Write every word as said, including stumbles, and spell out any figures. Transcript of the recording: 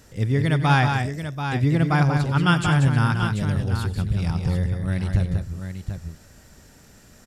If you're gonna buy, if you're gonna buy, if you're gonna buy wholesale, I'm not trying to knock any other wholesale company out there or any type of or any type of